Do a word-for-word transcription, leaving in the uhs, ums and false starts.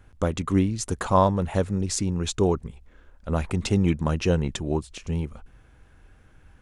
By degrees the calm and heavenly scene restored me, and I continued my journey towards Geneva.